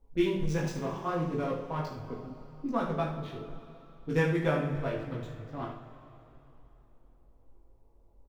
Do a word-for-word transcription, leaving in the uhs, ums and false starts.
Being possessed of a highly developed fighting equipment is like a battleship, with every gun in place most of the time.